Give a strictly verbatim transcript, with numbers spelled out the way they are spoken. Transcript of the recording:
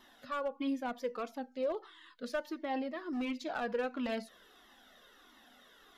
आप अपने हिसाब से कर सकते हो। तो सबसे पहले ना मिर्च, अदरक, लहसुन